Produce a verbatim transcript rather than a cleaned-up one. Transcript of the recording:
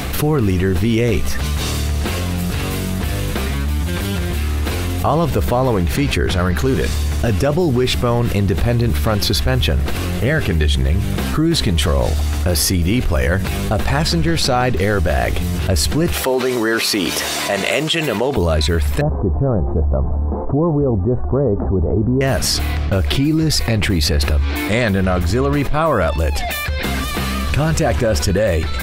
four liter V eight. All of the following features are included: a double wishbone independent front suspension, air conditioning, cruise control, a C D player, a passenger side airbag, a split folding rear seat, an engine immobilizer theft deterrent system, four-wheel disc brakes with A B S, a keyless entry system, and an auxiliary power outlet. Contact us today